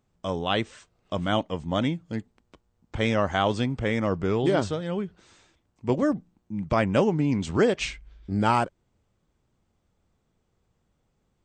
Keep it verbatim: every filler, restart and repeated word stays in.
a life amount of money, like paying our housing, paying our bills. Yeah. And so, you know, we, but we're by no means rich. Not